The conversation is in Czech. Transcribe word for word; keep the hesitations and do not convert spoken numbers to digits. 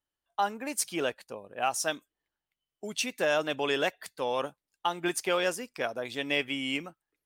anglický lektor. Já jsem učitel neboli lektor anglického jazyka, takže nevím,